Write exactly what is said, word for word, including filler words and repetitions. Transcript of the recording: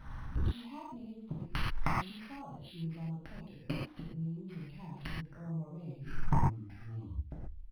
She had made a point, and she saw that she was on a budget, to be losing cash with Earl Moray.